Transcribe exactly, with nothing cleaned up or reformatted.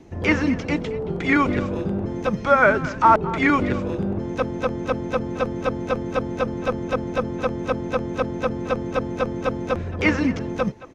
Isn't it beautiful? The birds are beautiful. The the the the the the the the the the the the the the the the the the the the isn't the